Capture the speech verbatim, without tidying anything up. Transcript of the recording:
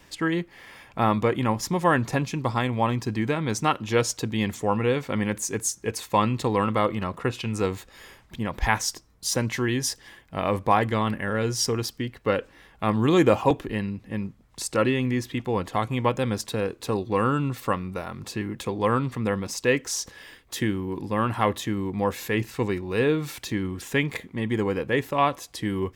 history. Um, but, you know, some of our intention behind wanting to do them is not just to be informative. I mean, it's it's it's fun to learn about, you know, Christians of, you know, past centuries, uh, of bygone eras, so to speak. But um, really the hope in in studying these people and talking about them is to to learn from them, to to learn from their mistakes, to learn how to more faithfully live, to think maybe the way that they thought, to